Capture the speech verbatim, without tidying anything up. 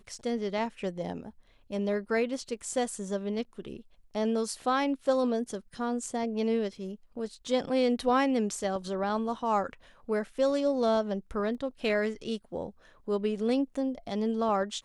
extended after them in their greatest excesses of iniquity, and those fine filaments of consanguinity which gently entwine themselves around the heart, where filial love and parental care is equal, will be lengthened and enlarged